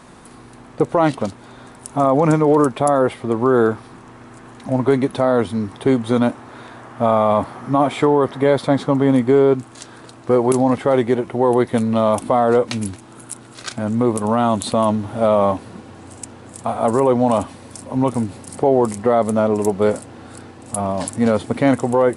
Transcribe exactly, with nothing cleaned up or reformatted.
the Franklin. I uh, went ahead and ordered tires for the rear. I want to go ahead and get tires and tubes in it. Uh, not sure if the gas tank's going to be any good, but we want to try to get it to where we can uh, fire it up and and move it around some. Uh, I, I really want to. I'm looking forward to driving that a little bit. Uh, you know, it's mechanical brake.